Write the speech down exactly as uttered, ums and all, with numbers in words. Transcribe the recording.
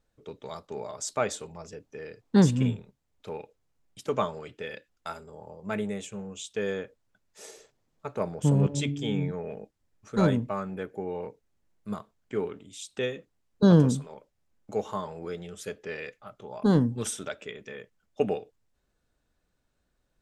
ととあとはスパイスを混ぜてチキンと一晩置いて、うんうん、あのマリネーションをして、あとはもうそのチキンをフライパンでこう、うん、まあ料理して、うん、あとそのご飯を上に乗せて、あとは蒸すだけで、うん、ほぼ